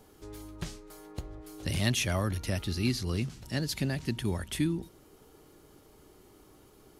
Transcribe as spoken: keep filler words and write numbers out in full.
The hand shower detaches easily and is connected to our two